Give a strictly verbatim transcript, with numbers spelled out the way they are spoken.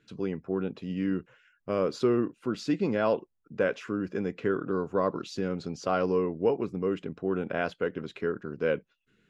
important to you. Uh, so for seeking out that truth in the character of Robert Sims and Silo, what was the most important aspect of his character that